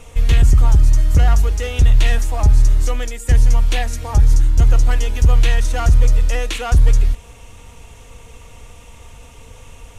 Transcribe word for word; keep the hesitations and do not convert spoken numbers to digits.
Fly off a day in the Air Force. So many cents in my passports. Knock up on you, give a man shots. Make the exhaust, make the